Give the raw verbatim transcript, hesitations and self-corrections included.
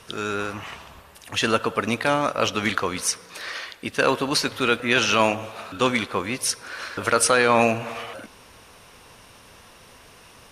osiedla Kopernika aż do Wilkowic. I te autobusy, które jeżdżą do Wilkowic, wracają